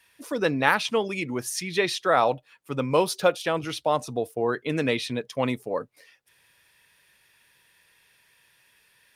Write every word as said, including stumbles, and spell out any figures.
for the national lead with C J Stroud for the most touchdowns responsible for in the nation at twenty-four.